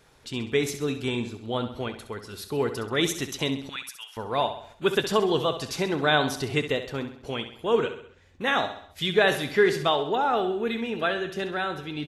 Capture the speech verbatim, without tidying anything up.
team basically gains one point towards the score. It's a race to ten points overall, with a total of up to ten rounds to hit that ten point quota. Now, if you guys are curious about, wow, what do you mean? Why are there ten rounds if you need